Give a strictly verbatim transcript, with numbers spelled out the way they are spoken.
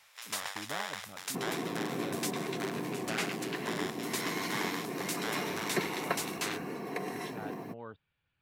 Not too bad. Not too bad. Chat more